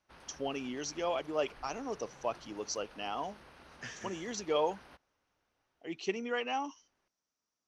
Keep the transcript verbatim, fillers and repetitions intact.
twenty years ago, I'd be like, I don't know what the fuck he looks like now. twenty years ago, are you kidding me right now?